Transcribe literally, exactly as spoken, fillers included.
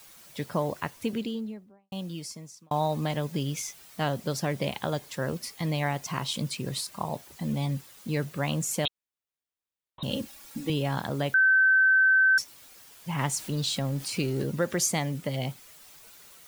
electrical activity in your brain using small metal discs. Uh, those are the electrodes, and they are attached into your scalp. And then your brain cells, the uh, electrodes has been shown to represent the